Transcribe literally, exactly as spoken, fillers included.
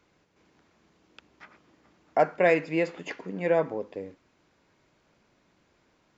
отправить весточку не работает